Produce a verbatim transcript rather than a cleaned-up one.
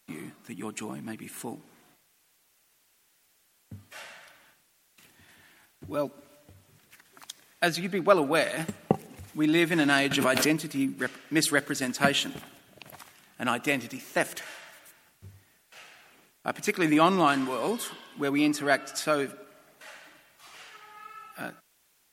you, that your joy may be full. Well, as you'd be well aware, we live in an age of identity rep- misrepresentation and identity theft. Uh, particularly the online world, where we interact so uh,